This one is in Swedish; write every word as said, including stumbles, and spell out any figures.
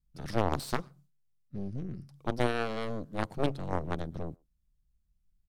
Rasa? Mm. Och det, jag kommer inte ihåg vad det beror